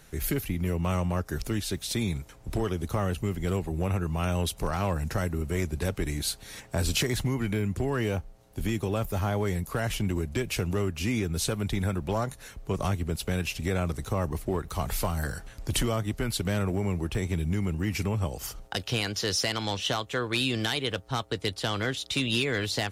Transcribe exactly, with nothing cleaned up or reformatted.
A fifty near mile marker three sixteen. Reportedly, the car is moving at over one hundred miles per hour and tried to evade the deputies. As the chase moved into Emporia, the vehicle left the highway and crashed into a ditch on Road G in the seventeen hundred block. Both occupants managed to get out of the car before it caught fire. The two occupants, a man and a woman, were taken to Newman Regional Health. A Kansas animal shelter reunited a pup with its owners two years after